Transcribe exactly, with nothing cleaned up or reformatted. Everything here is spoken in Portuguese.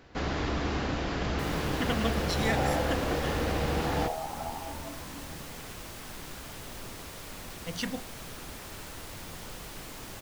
Mantia. É tipo